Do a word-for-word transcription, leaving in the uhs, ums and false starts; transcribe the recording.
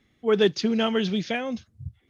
were the two numbers we found?